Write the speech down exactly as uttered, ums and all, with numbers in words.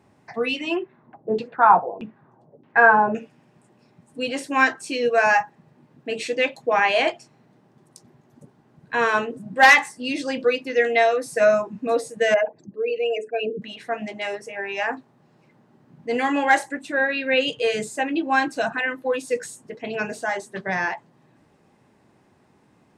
breathing into problem. Um, we just want to uh, make sure they're quiet. Um, rats usually breathe through their nose, so most of the breathing is going to be from the nose area. The normal respiratory rate is seventy-one to one hundred forty-six, depending on the size of the rat.